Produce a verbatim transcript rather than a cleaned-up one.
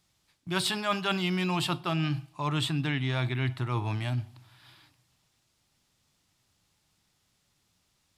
몇십 년 전 이민 오셨던 어르신들 이야기를 들어보면